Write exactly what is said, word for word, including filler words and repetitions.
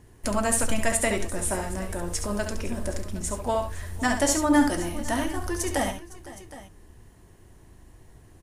友達と喧嘩したりとかさ、なんか落ち込んだ時があった時に、そこな私もなんかね、大学時代